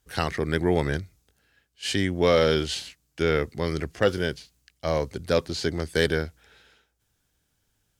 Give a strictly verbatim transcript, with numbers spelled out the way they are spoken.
Council of Negro Women. She was the one of the presidents of the Delta Sigma Theta